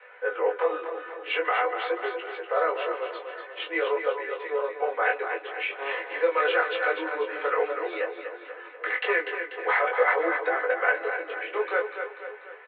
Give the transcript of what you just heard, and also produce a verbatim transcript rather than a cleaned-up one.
العطل جمعة وسبت وسترة وشافت شنو هي الروطابيليتي ورا البومبا عندك وتمشي. إذا ما رجعتش قالوا الوظيفة العمومية بالكامل وحاولت تعملها مع الناس تمشي. دوكا